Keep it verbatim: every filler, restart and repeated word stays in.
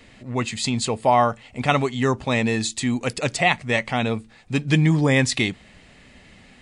what you've seen so far and kind of what your plan is to a- attack that kind of the, the new landscape.